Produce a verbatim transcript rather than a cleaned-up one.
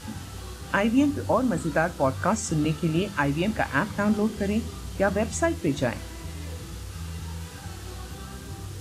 आई V M और मज़ेदार podcast सुनने के लिए आई वी एम का ऐप डाउनलोड करें या वेबसाइट पे जाएं।